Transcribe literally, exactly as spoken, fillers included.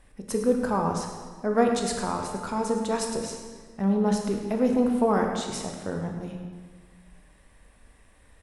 It's a good cause, a righteous cause, the cause of justice, and we must do everything for it, she said fervently.